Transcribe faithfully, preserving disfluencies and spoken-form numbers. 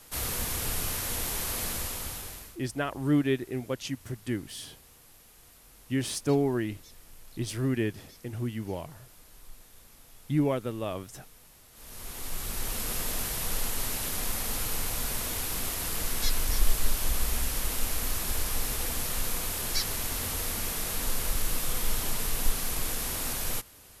is not rooted in what you produce. Your story is rooted in who you are. You are the loved.